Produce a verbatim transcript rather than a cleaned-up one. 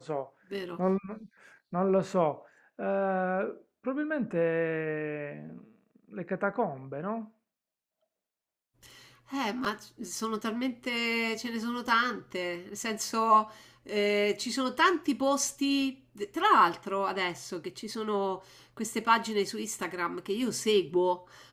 so, vero. non, non lo so. Eh, probabilmente le catacombe, no? Eh, ma c- sono talmente, ce ne sono tante, nel senso, eh, ci sono tanti posti, tra l'altro adesso che ci sono queste pagine su Instagram che io seguo,